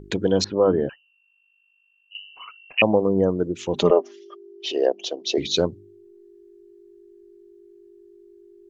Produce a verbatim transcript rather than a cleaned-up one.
Tüpünesi var ya. Tam onun yanında bir fotoğraf şey yapacağım, çekeceğim.